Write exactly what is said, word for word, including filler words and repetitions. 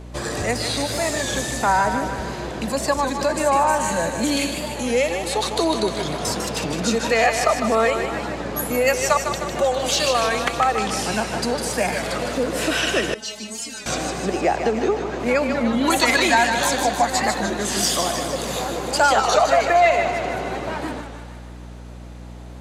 É super necessário e você é uma vitoriosa. E, e ele é um sortudo. De ter essa mãe e essa ponte lá em Paris. Vai dar tudo certo. Obrigada, viu? Eu, muito obrigada por você compartilhar comigo essa história. Tchau, tchau, bebê!